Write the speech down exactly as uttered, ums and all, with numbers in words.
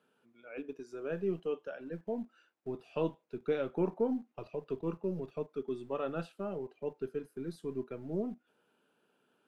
علبة الزبادي وتقعد تقلبهم وتحط كركم، هتحط كركم وتحط كزبرة ناشفة وتحط فلفل اسود وكمون